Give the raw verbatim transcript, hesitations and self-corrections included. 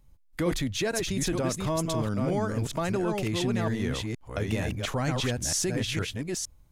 Go to jets pizza dot com to learn more and find a location near you. Again, try Jet's signature